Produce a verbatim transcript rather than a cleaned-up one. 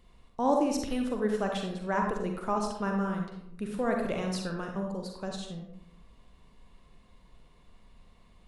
All these painful reflections rapidly crossed my mind before I could answer my uncle's question.